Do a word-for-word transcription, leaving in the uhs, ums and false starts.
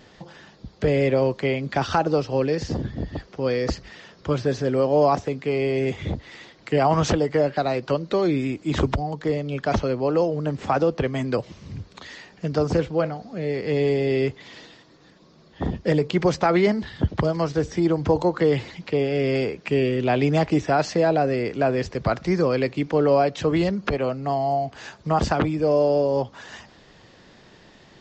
pero que encajar dos goles, pues, pues desde luego hacen que, que a uno se le quede cara de tonto y, y supongo que en el caso de Bolo un enfado tremendo. Entonces, bueno, eh, eh, el equipo está bien. Podemos decir un poco que, que, que la línea quizás sea la de la de este partido. El equipo lo ha hecho bien, pero no, no ha sabido